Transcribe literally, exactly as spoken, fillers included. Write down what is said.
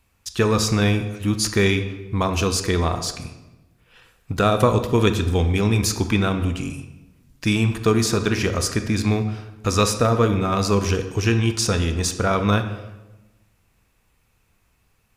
z telesnej, ľudskej, manželskej lásky. Dáva odpoveď dvom milným skupinám ľudí. Tým, ktorí sa držia asketizmu a zastávajú názor, že oženiť sa je nesprávne,